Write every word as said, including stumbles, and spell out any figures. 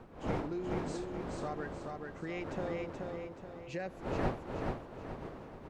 Luz, Robert, Robert, Prieto, Jeff, Jeff, Jeff.